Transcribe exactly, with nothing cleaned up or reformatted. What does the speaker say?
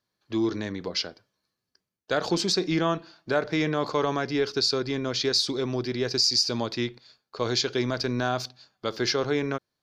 دور نمی باشد. در خصوص ایران در پی ناکارآمدی اقتصادی ناشی از سوء مدیریت سیستماتیک، کاهش قیمت نفت و فشارهای